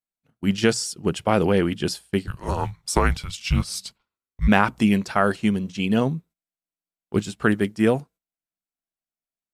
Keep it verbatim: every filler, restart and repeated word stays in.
We just, which by the way, we just figured, um, scientists just mapped the entire human genome, which is a pretty big deal.